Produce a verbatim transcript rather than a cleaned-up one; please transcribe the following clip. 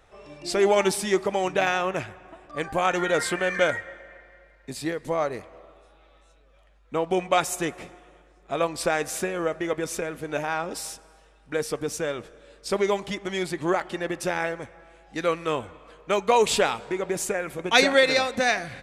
So you want to see you come on down and party with us. Remember, it's your party. No bombastic. Alongside Sarah, big up yourself in the house. Bless up yourself. So we're going to keep the music rocking every time. You don't know. No, Gosha, big up yourself. Every Are time. You ready out there?